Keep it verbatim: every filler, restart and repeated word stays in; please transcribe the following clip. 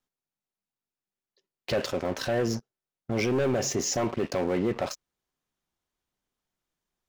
quatre-vingt-treize, un jeune homme assez simple est envoyé par